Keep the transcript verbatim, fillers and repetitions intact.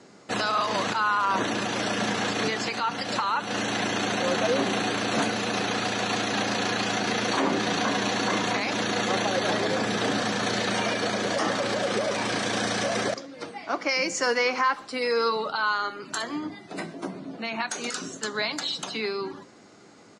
So, uh, we're going to take off the top. Okay. Okay, so they have to, um, un, they have to use the wrench to